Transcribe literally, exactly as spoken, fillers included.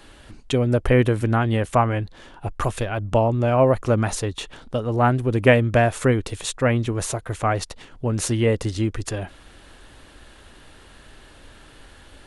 During the period of the nine-year famine, a prophet had borne the oracular message that the land would again bear fruit if a stranger was sacrificed once a year to Jupiter.